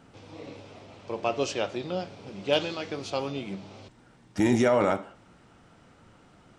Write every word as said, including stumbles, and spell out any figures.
Προπατώσει Αθήνα, Γιάννενα και Θεσσαλονίκη. Την ίδια ώρα.